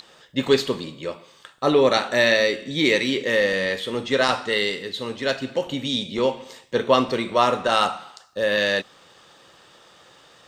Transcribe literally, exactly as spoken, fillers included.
di questo video. Allora, eh, ieri eh, sono, girate, sono girati pochi video per quanto riguarda eh,